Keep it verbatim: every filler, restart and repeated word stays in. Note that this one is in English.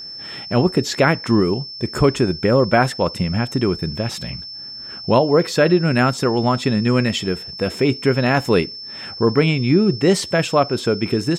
And what could Scott Drew, the coach of the Baylor basketball team, have to do with investing? Well, we're excited to announce that we're launching a new initiative, The Faith-Driven Athlete. We're bringing you this special episode because this